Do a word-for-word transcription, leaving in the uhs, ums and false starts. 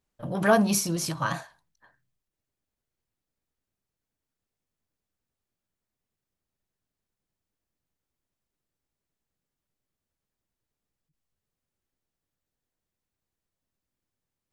我不知道你喜不喜欢。